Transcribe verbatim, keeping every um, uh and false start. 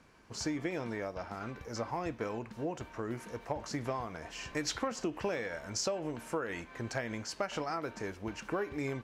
C V on the other hand is a high build, waterproof epoxy varnish. It's crystal clear and solvent free, containing special additives which greatly improve